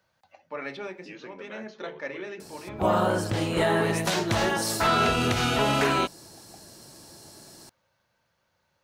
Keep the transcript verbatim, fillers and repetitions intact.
Por el hecho de que si tú no tienes Transcaribe disponible,